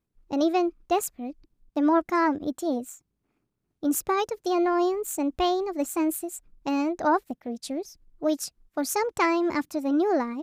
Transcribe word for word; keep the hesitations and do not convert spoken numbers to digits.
and even desperate, the more calm it is. In spite of the annoyance and pain of the senses and of the creatures, which, for some time after the new life,